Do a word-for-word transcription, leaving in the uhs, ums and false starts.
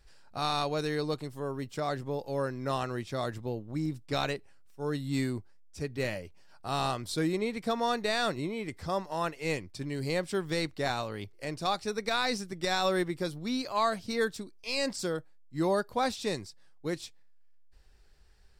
Uh, whether you're looking for a rechargeable or a non-rechargeable, we've got it for you today. Um, so you need to come on down. You need to come on in to New Hampshire Vape Gallery and talk to the guys at the gallery, because we are here to answer your questions, which